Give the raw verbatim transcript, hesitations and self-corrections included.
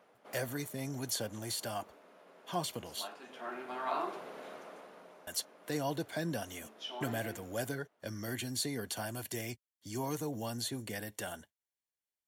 everything would suddenly stop. Hospitals. Likely turning around. They all depend on you. No matter the weather, emergency, or time of day, you're the ones who get it done.